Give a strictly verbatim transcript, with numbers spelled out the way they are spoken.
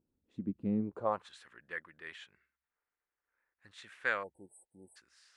She became conscious of her degradation, and she felt excuses.